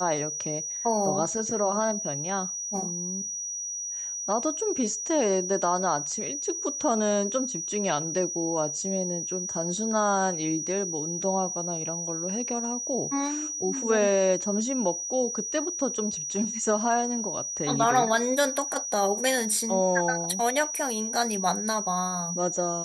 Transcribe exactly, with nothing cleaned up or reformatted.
이렇게 너가 어, 스스로 하는 편이야? 어, 음, 나도 좀 비슷해. 근데 나는 아침 일찍부터는 좀 집중이 안 되고 아침에는 좀 단순한 일들, 뭐 운동하거나 이런 걸로 해결하고 음, 뭐, 오후에 점심 먹고 그때부터 좀 집중해서 하는 것 같아, 어, 나랑 일을. 완전 똑같다. 우리는 진짜 어, 저녁형 인간이 맞나 봐. 맞아.